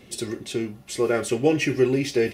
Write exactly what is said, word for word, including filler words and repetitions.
to, to slow down. So once you've released A